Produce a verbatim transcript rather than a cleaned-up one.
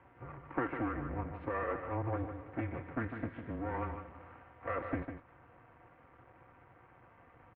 pressuring one side, normally being a three sixty-one, passing